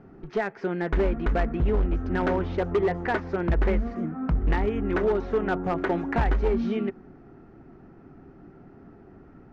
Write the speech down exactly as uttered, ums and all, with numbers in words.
Jackson na ready body unit na waosha bila kaso na besi. Na hii ni woso na perform kajeshi.